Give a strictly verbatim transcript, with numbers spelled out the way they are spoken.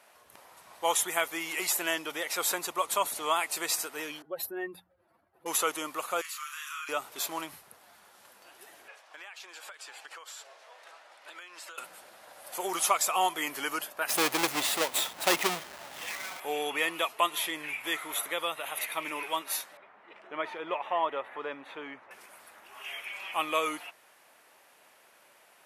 Whilst we have the eastern end of the Excel Centre blocked off, there are activists at the western end also doing blockades earlier this morning. And the action is effective because it means that for all the trucks that aren't being delivered, that's their delivery slots taken, or we end up bunching vehicles together that have to come in all at once. It makes it a lot harder for them to unload